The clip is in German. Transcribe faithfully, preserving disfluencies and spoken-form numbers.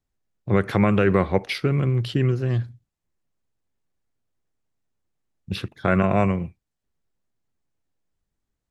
Aber kann man da überhaupt schwimmen im Chiemsee? Ich habe keine Ahnung.